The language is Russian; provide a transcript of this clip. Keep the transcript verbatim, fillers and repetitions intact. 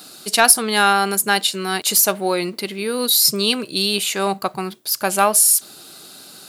Сейчас у меня назначено часовое интервью с ним и еще, как он сказал, с